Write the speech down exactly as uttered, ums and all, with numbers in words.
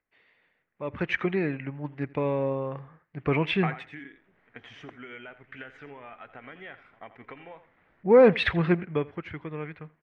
Bah, après, tu connais, le monde n'est pas n'est pas gentil. Ah, tu, tu sauves le- la population à, à ta manière, un peu comme moi. Ouais, une petite conversation. Bah, pourquoi tu fais quoi dans la vie, toi?